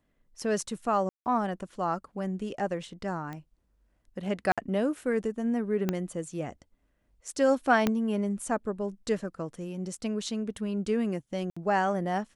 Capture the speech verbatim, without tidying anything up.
so as to follow on at the flock when the other should die, but had got no further than the rudiments as yet, still finding an insuperable difficulty in distinguishing between doing a thing well enough